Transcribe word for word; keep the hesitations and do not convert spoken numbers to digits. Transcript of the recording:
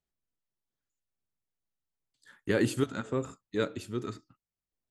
Ja, ich würde einfach, ja, ich würde es